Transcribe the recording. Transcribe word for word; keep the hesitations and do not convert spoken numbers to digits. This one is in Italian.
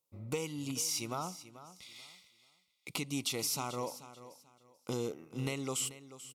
bellissima che dice: sarò eh, nello